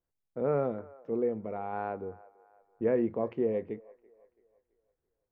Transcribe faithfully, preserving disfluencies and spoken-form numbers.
Ah, tô lembrado. E aí, qual que é? Que...